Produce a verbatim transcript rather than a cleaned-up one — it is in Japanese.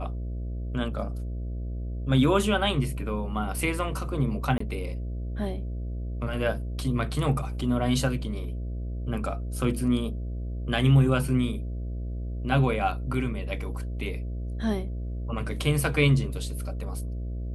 なんか、まあ、用事はないんですけど、まあ、生存確認も兼ねて、はい。この間、きまあ、昨日か、昨日 ライン した時に、なんか、そいつに何も言わずに、名古屋グルメだけ送って、はい。なんか検索エンジンとして使ってます。